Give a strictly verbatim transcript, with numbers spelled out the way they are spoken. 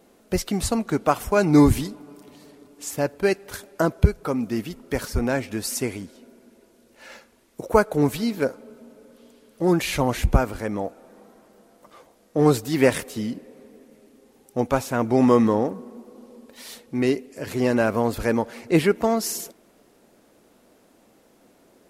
Parce qu'il me semble que parfois nos vies, ça peut être un peu comme des vies de personnages de série. Quoi qu'on vive, on ne change pas vraiment. On se divertit, on passe un bon moment, mais rien n'avance vraiment. Et je pense